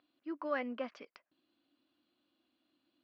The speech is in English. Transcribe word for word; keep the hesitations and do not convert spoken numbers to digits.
You go and get it.